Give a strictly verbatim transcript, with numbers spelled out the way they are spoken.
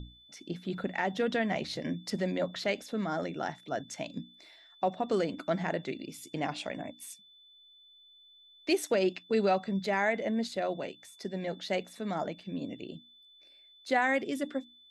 if you could add your donation to the Milkshakes for Marley Lifeblood team. I'll pop a link on how to do this in our show notes. This week, we welcome Jared and Michelle Weeks to the Milkshakes for Marley community. Jared is a